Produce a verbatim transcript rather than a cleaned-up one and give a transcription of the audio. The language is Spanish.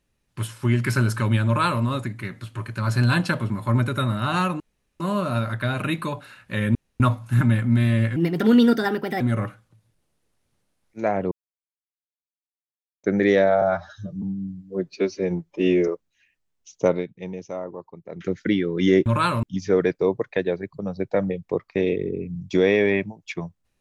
pues fui el que se les quedó mirando raro, ¿no? De que, pues, ¿por qué te vas en lancha? Pues mejor métete a nadar, ¿no? A- Acá rico. Eh, no, me, me, Me, me tomó un minuto darme cuenta de mi error. Claro, tendría mucho sentido estar en, en esa agua con tanto frío y, No raro, y sobre todo porque allá se conoce también porque llueve mucho.